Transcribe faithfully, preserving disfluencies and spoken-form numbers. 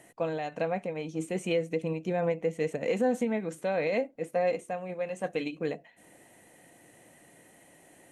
con la trama que me dijiste, sí es, definitivamente es esa. Esa sí me gustó, ¿eh? Está, está muy buena esa película.